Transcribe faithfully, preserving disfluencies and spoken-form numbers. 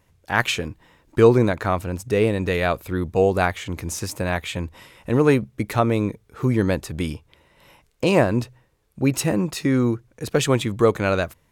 action, building that confidence day in and day out through bold action, consistent action, and really becoming who you're meant to be. And we tend to, especially once you've broken out of that